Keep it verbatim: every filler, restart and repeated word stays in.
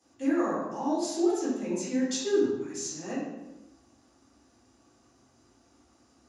There are all sorts of things here too, I said.